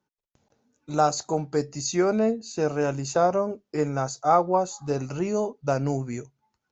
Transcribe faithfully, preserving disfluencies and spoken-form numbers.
Las competiciones se realizaron en las aguas del río Danubio.